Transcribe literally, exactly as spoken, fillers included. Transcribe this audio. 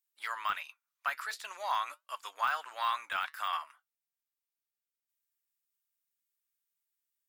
Your Money by Kristen Wong of the wild wong dot com.